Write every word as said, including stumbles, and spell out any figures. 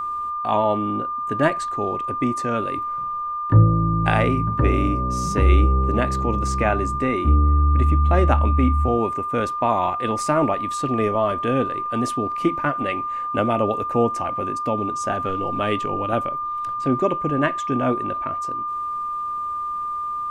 On the next chord, a beat early, A, B, C, the next chord of the scale is D, but if you play that on beat four of the first bar, it'll sound like you've suddenly arrived early, and this will keep happening no matter what the chord type, whether it's dominant seven or major or whatever. So we've got to put an extra note in the pattern.